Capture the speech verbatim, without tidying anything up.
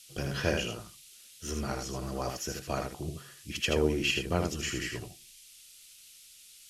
Pęcherza zmarzła na ławce w parku i chciało jej się bardzo siusiu.